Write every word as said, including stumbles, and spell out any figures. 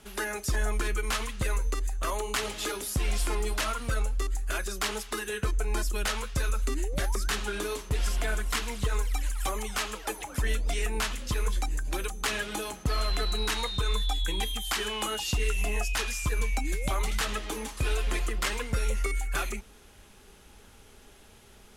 Around town, baby, mama yelling. I don't want your seeds from your watermelon. I just wanna split it open, that's what I'ma tell her. Got these groupie little bitches, gotta keep them yelling. Find me all up at the crib, yeah, and I be chillin'. With a bad little bra rubbing on my belly. And if you feel my shit, hands to the ceiling. Find me all up in the club, make it rain a million. I be